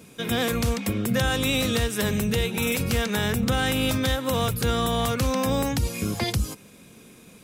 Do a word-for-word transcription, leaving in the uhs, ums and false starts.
غرمون دلیل زندگی که من بایم با تو آروم